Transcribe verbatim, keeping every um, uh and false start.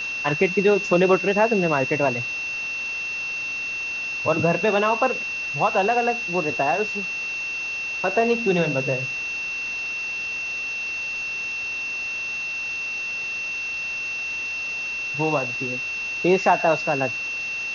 Market की जो छोले भटूरे खाए तुमने मार्केट वाले, और घर पे बनाओ पर बहुत अलग अलग वो रहता है यार उसमें, पता नहीं क्यों नहीं बन पाता है। वो बात भी है, टेस्ट आता है उसका अलग।